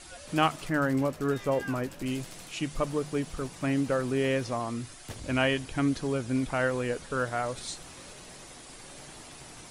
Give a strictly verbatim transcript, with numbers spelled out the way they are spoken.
Not caring what the result might be, she publicly proclaimed our liaison, and I had come to live entirely at her house.